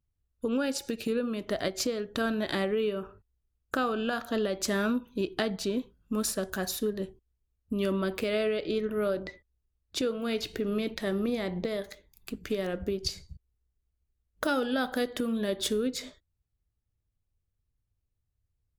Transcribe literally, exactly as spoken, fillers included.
Ong'wec pi kilomita acel tone aryo ka oloke lacam i Haji Musa Kasule nyo Makerere Hill Road ci ong'wec pi mita mia adek ki pyerabic. Ka oloke tung lacuc